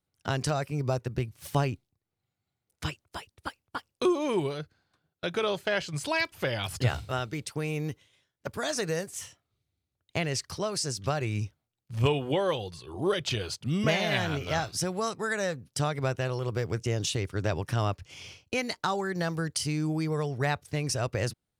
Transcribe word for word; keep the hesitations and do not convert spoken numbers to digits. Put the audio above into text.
on talking about the big fight. Fight, fight, fight, fight. Ooh, a, a good old-fashioned slap fest. Yeah, uh, between the president and his closest buddy. The world's richest man. man. Yeah, so we'll, we're going to talk about that a little bit with Dan Schaefer. That will come up in hour number two. We will wrap things up as